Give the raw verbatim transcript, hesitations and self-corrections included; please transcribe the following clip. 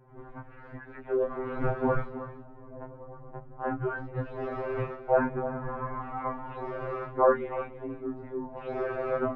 Guardian